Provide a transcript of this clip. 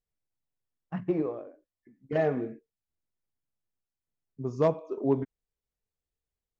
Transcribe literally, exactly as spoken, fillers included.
ايوه، جامد. بالظبط.